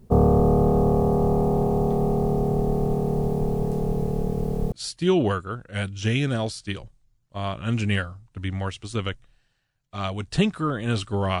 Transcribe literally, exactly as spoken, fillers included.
steel worker at J and L Steel, uh, engineer to be more specific, uh, would tinker in his garage.